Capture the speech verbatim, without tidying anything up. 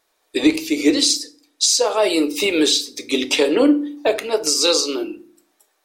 Deg tegrest, ssaɣayen times deg lkanun akken ad ẓiẓnen.